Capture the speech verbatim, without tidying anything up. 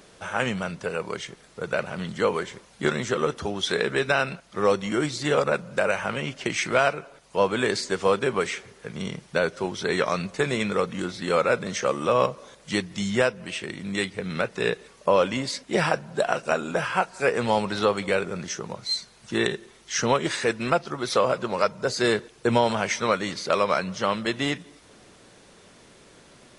همین منطقه باشه و در همین جا باشه. یا انشالله توسعه بدن، رادیوی زیارت در همه کشور قابل استفاده باشه، یعنی در توسعه آنتن این رادیو زیارت انشالله جدیت بشه. این یک همت عالی است. یه حد اقل حق امام رضا به گردن شماست که شما این خدمت رو به ساحت مقدس امام هشتم علیه السلام انجام بدید.